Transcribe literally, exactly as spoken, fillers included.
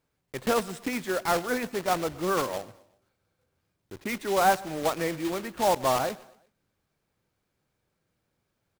and tells his teacher, I really think I'm a girl, the teacher will ask him, well, what name do you want to be called by?